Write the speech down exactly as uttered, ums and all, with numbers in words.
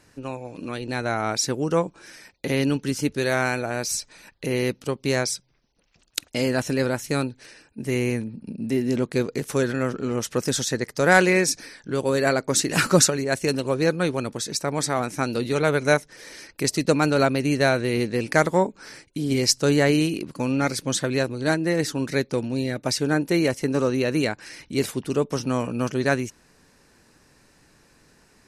No, no hay nada seguro. Eh, en un principio eran las eh, propias, eh, la celebración de, de, de lo que fueron los, los procesos electorales, luego era la, cos- la consolidación del gobierno y bueno, pues estamos avanzando. Yo la verdad que estoy tomando la medida de, del cargo y estoy ahí con una responsabilidad muy grande, es un reto muy apasionante y haciéndolo día a día y el futuro pues no, nos lo irá diciendo.